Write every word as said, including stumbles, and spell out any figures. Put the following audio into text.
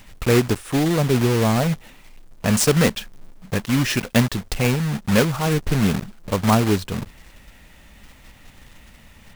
played the fool under your eye, and submit that you should entertain no high opinion of my wisdom.